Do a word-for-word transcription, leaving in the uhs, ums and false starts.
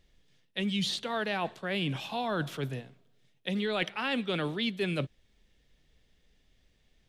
And you start out praying hard for them. And you're like, I'm going to read them the